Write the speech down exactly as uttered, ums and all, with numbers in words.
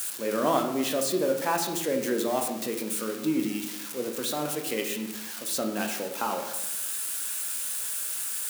Later on, we shall see that a passing stranger is often taken for a deity or the personification of some natural power.